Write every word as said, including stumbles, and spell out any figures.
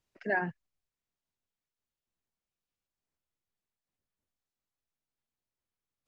فكرة.